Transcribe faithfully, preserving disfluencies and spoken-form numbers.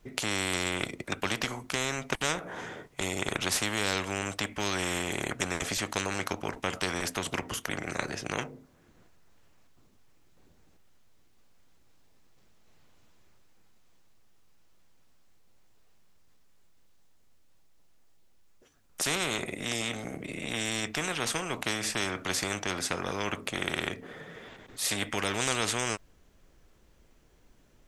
que el político que entra eh, recibe algún tipo de beneficio económico por parte de estos grupos criminales, ¿no? Sí, y, y tienes razón lo que dice el presidente de El Salvador, que si por alguna razón